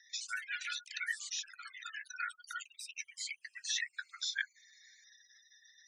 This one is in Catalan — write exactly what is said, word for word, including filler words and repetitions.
cinc per cent.